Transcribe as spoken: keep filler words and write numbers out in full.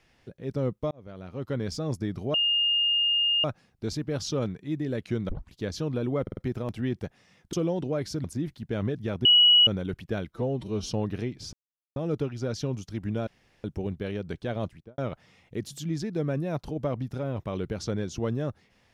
est un pas vers la reconnaissance des droits de ces personnes et des lacunes dans l'application de la loi P trente-huit, selon droit excessif qui permet de garder une personne à l'hôpital contre son gré sans l'autorisation du tribunal pour une période de quarante-huit heures, est utilisé de manière trop arbitraire par le personnel soignant